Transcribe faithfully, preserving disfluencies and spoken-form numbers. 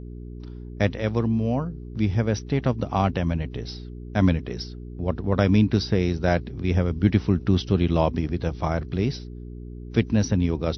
At Evermore, we have a state-of-the-art amenities. Amenities. What what I mean to say is that we have a beautiful two-story lobby with a fireplace, fitness and yoga